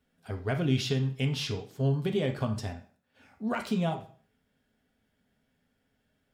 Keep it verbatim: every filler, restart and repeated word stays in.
A revolution in short-form video content, racking up